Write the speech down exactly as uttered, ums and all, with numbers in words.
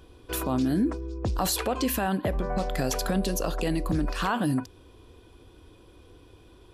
Plattformen. Auf Spotify und Apple Podcast könnt ihr uns auch gerne Kommentare hinterlassen.